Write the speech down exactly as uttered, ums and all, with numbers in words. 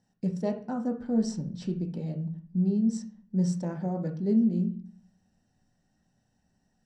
If that other person, she began, means Mister Herbert Linley,